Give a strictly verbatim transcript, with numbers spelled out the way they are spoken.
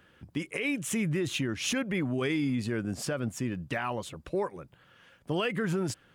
The eight seed this year should be way easier than seven seeded Dallas or Portland. The Lakers and the